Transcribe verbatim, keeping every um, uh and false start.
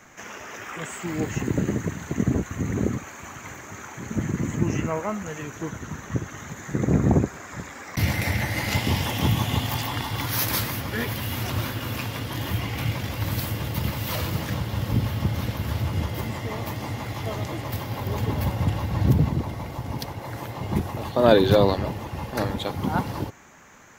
Su okşuyor. Su jinalan nereye koy? Фонарик жалко, а,